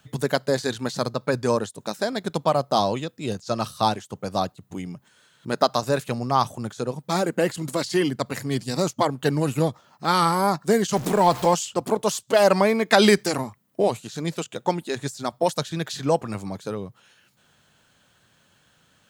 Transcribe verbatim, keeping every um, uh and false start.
από δεκατέσσερις με σαράντα πέντε ώρες το καθένα και το παρατάω. Γιατί έτσι, σαν αχάριστο παιδάκι που είμαι. Μετά τα αδέρφια μου να έχουν, ξέρω εγώ, πάρε παίξει με τη Βασίλη τα παιχνίδια. Δεν σου πάρουμε καινούριο. Α, δεν είσαι ο πρώτος. Το πρώτο σπέρμα είναι καλύτερο. Όχι, συνήθως και ακόμη και στην απόσταξη είναι ξυλόπνευμα, ξέρω εγώ.